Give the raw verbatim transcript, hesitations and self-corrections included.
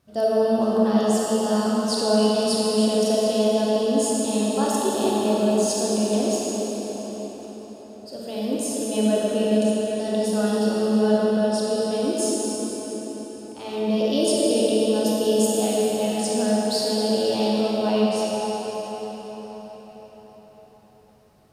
The room organized with a storage distribution such as the bins and basket and tables containers. So friends, remember to create the designs on your daughter's preference, and each creating a space that reflects her personality and provides